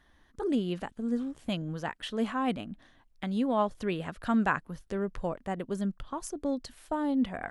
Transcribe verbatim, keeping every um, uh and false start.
believe that the little thing was actually hiding, and you all three have come back with the report that it was impossible to find her.